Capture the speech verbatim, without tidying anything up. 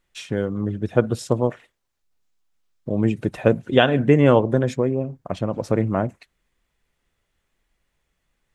مش مش بتحب السفر، ومش بتحب يعني الدنيا واخدنا شوية عشان ابقى صريح معاك.